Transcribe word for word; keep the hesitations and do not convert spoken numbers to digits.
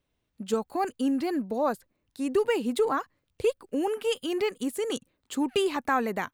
ᱡᱚᱠᱷᱚᱱ ᱤᱧᱨᱮᱱ ᱵᱚᱥ ᱠᱤᱫᱩᱵᱽᱼᱮ ᱦᱤᱡᱩᱜᱼᱟ ᱴᱷᱤᱠ ᱩᱱᱜᱮ ᱤᱧᱨᱮᱱ ᱤᱥᱤᱱᱤᱡ ᱪᱷᱩᱴᱤᱭ ᱦᱟᱛᱟᱣ ᱞᱮᱫᱟ ᱾